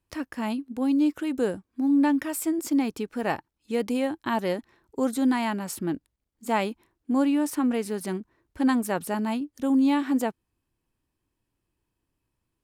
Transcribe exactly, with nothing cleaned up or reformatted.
थाखाय बयनिख्रुइबो मुंदांखासिन सिनायथिफोरा य'धेय आरो अर्जुनायानासमोन, जाय मौर्य साम्रायजोजों फोनांजाबजानाय रौनिया हानजा।